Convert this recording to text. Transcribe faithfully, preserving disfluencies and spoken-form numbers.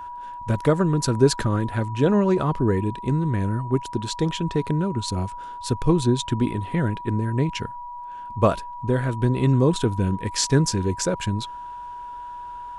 that governments of this kind have generally operated in the manner which the distinction taken notice of supposes to be inherent in their nature. But there have been in most of them extensive exceptions,